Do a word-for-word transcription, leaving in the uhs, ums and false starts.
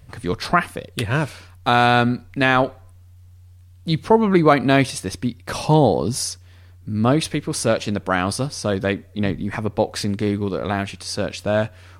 of your traffic. You have. Um, now, you probably won't notice this because most people search in the browser. So they, you know, you have a box in Google that allows you to search there.